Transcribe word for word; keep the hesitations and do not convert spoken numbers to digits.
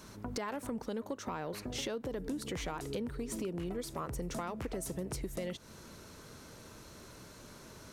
Data from clinical trials showed that a booster shot increased the immune response in trial participants who finished